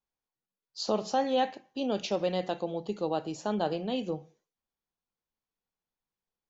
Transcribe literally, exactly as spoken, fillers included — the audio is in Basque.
Sortzaileak Pinotxo benetako mutiko bat izan dadin nahi du.